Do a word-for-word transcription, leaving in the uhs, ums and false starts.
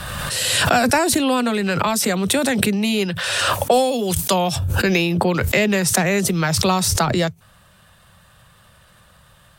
Täysin luonnollinen asia, mutta jotenkin niin outo niin kuin ennen sitä ensimmäistä lasta ja